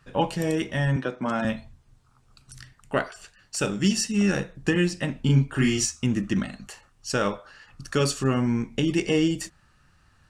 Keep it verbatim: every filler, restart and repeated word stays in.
okay, and got my graph. So we see that there is an increase in the demand. So it goes from eighty-eight